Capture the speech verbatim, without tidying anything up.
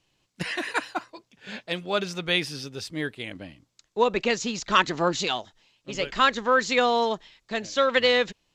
And what is the basis of the smear campaign? Well, because he's controversial. He's but, a controversial conservative.